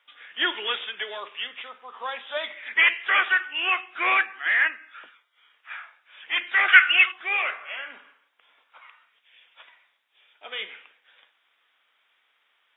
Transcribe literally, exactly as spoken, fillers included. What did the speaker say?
You've listened to our future, for Christ's sake. It doesn't look good, man. It doesn't look good, man. I mean...